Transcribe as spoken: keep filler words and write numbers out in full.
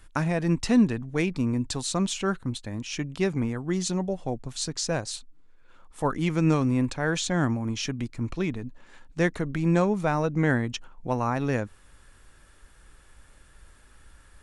I had intended waiting until some circumstance should give me a reasonable hope of success, for even though the entire ceremony should be completed, there could be no valid marriage while I lived.